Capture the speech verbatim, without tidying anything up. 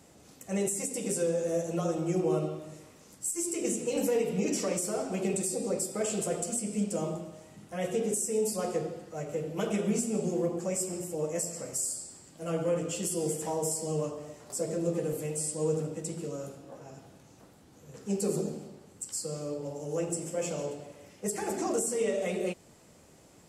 And then cystic is a, a, another new one. Cystic is innovative new tracer. We can do simple expressions like T C P dump, and I think it seems like a like it might be a reasonable replacement for strace. And I wrote a chisel file slower, so I can look at events slower than a particular uh, interval, so or, or latency threshold. It's kind of cool to see a, a,